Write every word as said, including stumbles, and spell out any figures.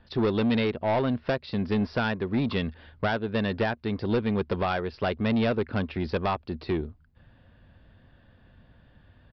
to eliminate all infections inside the region rather than adapting to living with the virus like many other countries have opted to.